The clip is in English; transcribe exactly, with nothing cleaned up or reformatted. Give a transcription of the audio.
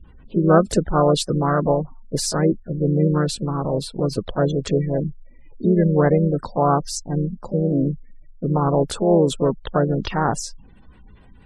He loved to polish the marble. The sight of the numerous models was a pleasure to him. Even wetting the cloths and cleaning the model tools were pleasant tasks.